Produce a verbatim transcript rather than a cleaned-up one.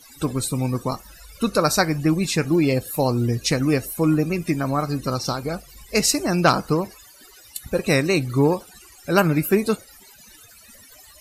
tutto questo mondo qua. Tutta la saga di The Witcher lui è folle, cioè lui è follemente innamorato di tutta la saga, e se n'è andato perché leggo, l'hanno riferito